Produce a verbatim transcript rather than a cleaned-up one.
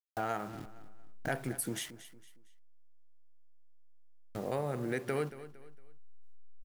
اكلة سوشي. اه من اللي انت قلت.